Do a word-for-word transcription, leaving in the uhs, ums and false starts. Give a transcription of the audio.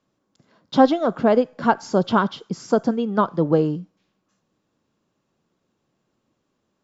charging a credit card surcharge is certainly not the way